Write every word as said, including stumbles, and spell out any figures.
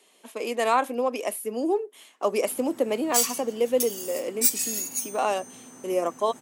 عارفه ايه ده، انا اعرف ان هو بيقسموهم او بيقسموا التمارين على حسب الليفل اللي انت فيه. في بقى اليرقات